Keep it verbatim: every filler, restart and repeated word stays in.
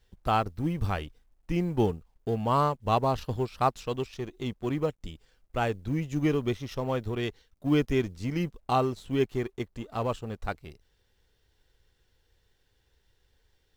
তার দুই ভাই, তিন বোন ও মা বাবা সহ সাত সদস্যের এই পরিবারটি প্রায় দুই যুগেরও বেশি সময় ধরে কুয়েতের জিলিব আল সুয়েখের একটি আবাসনে থাকে